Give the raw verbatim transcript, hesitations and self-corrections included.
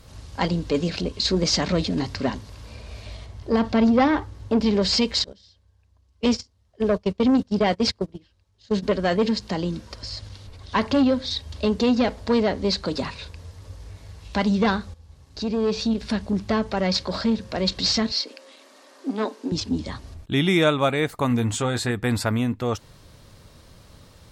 al impedirle su desarrollo natural. La paridad entre los sexos es lo que permitirá descubrir sus verdaderos talentos, aquellos en que ella pueda descollar. Paridad quiere decir facultad para escoger, para expresarse, no mismidad. Lili Álvarez condensó ese pensamiento